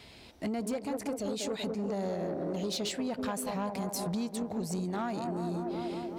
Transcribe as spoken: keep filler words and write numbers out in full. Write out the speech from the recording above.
نادية كانت كتعيش واحد العيشه شويه قاصحه، كانت في بيت وكوزينه، يعني